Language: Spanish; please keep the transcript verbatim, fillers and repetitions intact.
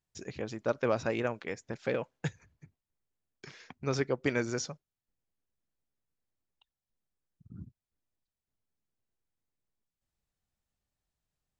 ejercitar te vas a ir aunque esté feo. No sé qué opinas de eso.